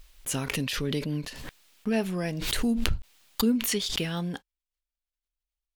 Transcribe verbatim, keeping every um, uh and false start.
sagt entschuldigend: Reverend Toop rühmt sich gern